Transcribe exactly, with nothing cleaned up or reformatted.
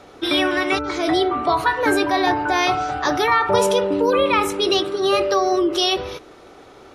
लिए उन्होंने हनी बहुत मज़े का लगता है। अगर आपको इसकी पूरी रेसिपी देखनी है तो उनके